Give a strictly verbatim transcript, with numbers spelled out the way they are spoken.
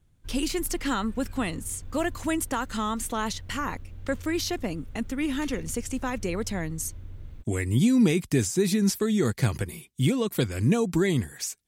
Occasions to come with Quince. Go to quince.com slash pack for free shipping and three sixty-five day returns. When you make decisions for your company, you look for the no-brainers.